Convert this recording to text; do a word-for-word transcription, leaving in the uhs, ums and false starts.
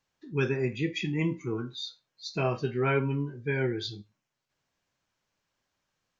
whether Egyptian influence started Roman verism.